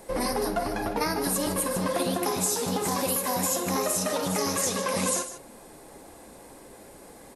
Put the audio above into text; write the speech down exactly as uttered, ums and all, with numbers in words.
何度も何度も繰り返し繰り返し繰り返し繰り返し繰り返し